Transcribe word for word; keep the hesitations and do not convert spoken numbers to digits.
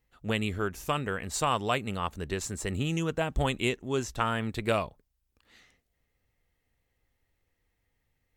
when he heard thunder and saw lightning off in the distance, and he knew at that point it was time to go.